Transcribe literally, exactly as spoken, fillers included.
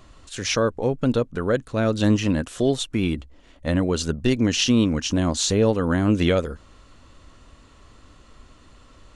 Mister Sharp opened up the Red Cloud's engine at full speed, and it was the big machine which now sailed around the other.